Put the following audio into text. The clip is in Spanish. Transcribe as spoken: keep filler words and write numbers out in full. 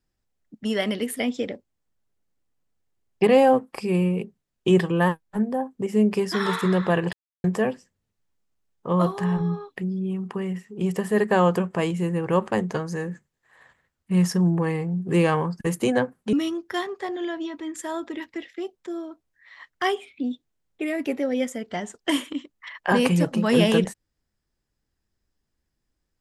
Vida en el extranjero. Creo que Irlanda, dicen que es un destino para los hunters, o Oh, también pues, y está cerca a otros países de Europa, entonces es un buen, digamos, destino. Y me encanta, no lo había pensado, pero es perfecto. Ay, sí, creo que te voy a hacer caso. De ok, hecho, ok, voy a ir entonces,